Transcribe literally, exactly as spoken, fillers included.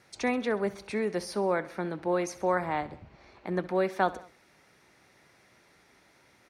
The stranger withdrew the sword from the boy's forehead, and the boy felt